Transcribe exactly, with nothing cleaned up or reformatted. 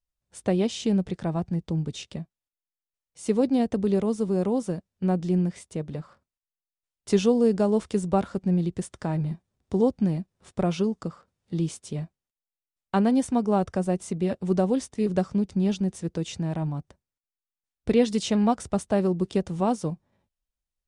стоящие на прикроватной тумбочке. Сегодня это были розовые розы на длинных стеблях. Тяжелые головки с бархатными лепестками, плотные, в прожилках, листья. Она не смогла отказать себе в удовольствии вдохнуть нежный цветочный аромат. Прежде чем Макс поставил букет в вазу,